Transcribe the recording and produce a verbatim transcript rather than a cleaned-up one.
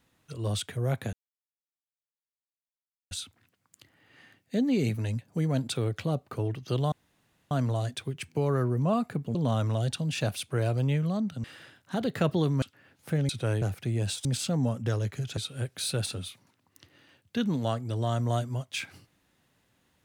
Los Caracas. In the evening, we went to a club called The Limelight, which bore a remarkable limelight on Shaftesbury Avenue, London. Had a couple of feelings today after yesterday's somewhat delicate excesses. Didn't like the limelight much.